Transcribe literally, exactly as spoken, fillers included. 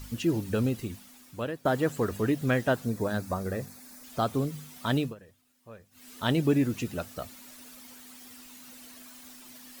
तुमची उड्डमेथी बरे ताजे फडफडीत मेळटात न्ही गोंयांत बांगडे, तातूंत आनी बरें, हय आनी बरी रुचीक लागता.